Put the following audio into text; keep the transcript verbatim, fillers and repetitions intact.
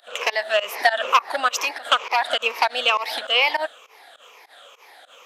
că le vezi, dar acum știind că fac parte din familia orhideelor,